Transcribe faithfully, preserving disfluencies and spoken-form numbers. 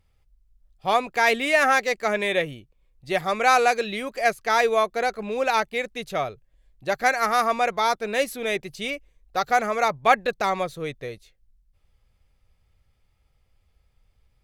हम काल्हिए अहाँकेँ कहने रही जे हमरा लग ल्यूक स्काईवॉकरक मूल आकृति छल। जखन अहाँ हमर बात नहि सुनैत छी तखन हमरा बड्ड तामस होइत अछि।